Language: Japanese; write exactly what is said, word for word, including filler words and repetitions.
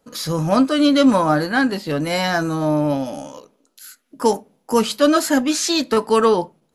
そう、本当にでもあれなんですよね。あの、こう、こう人の寂しいところを